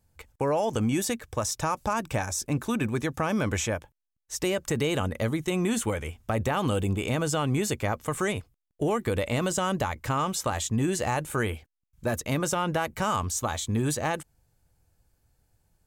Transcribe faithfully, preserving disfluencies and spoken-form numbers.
for all the music plus top podcasts included with your Prime membership. Stay up to date on everything newsworthy by downloading the Amazon Music app for free or go to amazon.com slash news ad free. That's amazon.com slash news ad free.